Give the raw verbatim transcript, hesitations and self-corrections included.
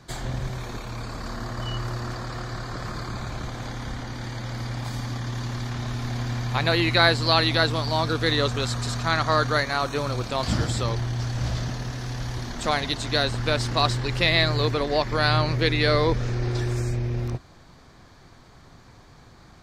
I know you guys, a lot of you guys want longer videos, but it's just kind of hard right now doing it with dumpsters, so trying to get you guys the best possibly can, a little bit of walk around video.